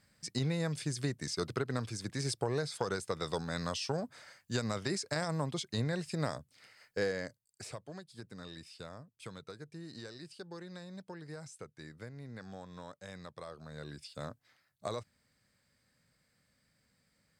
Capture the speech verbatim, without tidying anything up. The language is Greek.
Είναι η αμφισβήτηση, ότι πρέπει να αμφισβητήσεις πολλές φορές τα δεδομένα σου για να δεις εάν όντως είναι αληθινά. Ε, θα πούμε και για την αλήθεια πιο μετά, γιατί η αλήθεια μπορεί να είναι πολυδιάστατη. Δεν είναι μόνο ένα πράγμα η αλήθεια, αλλά